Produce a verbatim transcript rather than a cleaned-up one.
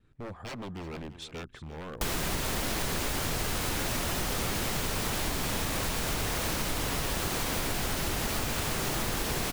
We'll hardly be ready to start tomorrow.